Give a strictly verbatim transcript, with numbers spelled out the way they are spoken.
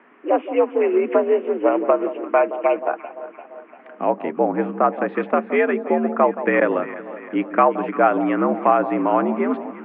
E assim eu fui fazer esse exame para ver se vai descartar. Ah, ok. Bom, o resultado sai sexta-feira e como cautela e caldo de galinha não fazem mal a ninguém,